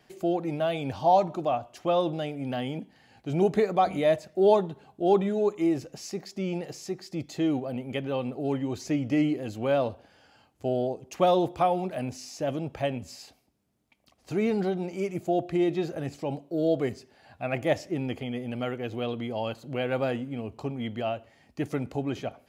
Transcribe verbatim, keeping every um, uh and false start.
forty-nine, hardcover twelve ninety-nine. There's no paperback yet. Audio is sixteen sixty-two, and you can get it on audio C D as well for twelve pounds and seven pence. three hundred eighty-four pages, and it's from Orbit. And I guess in the kind of in America as well, it'll be or wherever, you know, country, you'd be a different publisher.